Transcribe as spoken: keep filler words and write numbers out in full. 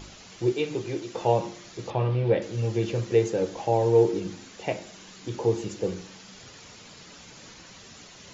We aim to build econ economy where innovation plays a core role in tech ecosystem.